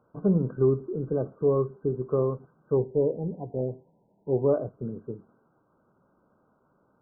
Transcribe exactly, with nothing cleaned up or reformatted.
often includes intellectual, physical, social, and other overestimations.